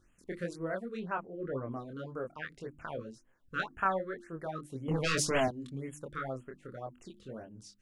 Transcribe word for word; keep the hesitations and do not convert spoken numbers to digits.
because wherever we have order among a number of active powers, that power which regards the universal end moves the powers which regard particular ends.